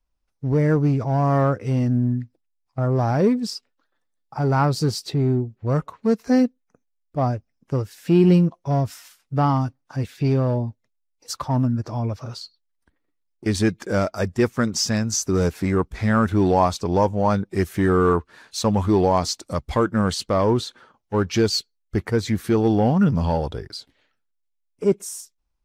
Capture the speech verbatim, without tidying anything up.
where we are in our lives allows us to work with it, but the feeling of that, I feel, is common with all of us. Is it uh, a different sense that if you're a parent who lost a loved one, if you're someone who lost a partner or spouse, or just because you feel alone in the holidays? It's